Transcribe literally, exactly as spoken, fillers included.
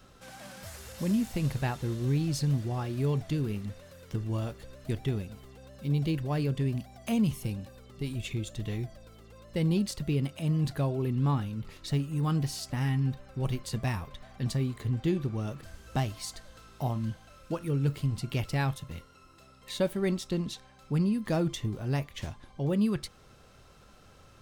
When you think about the reason why you're doing the work you're doing, and indeed why you're doing anything that you choose to do, there needs to be an end goal in mind so you understand what it's about, and so you can do the work based on what you're looking to get out of it. So for instance, when you go to a lecture, or when you attend